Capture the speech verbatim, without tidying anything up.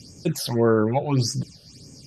It's were what was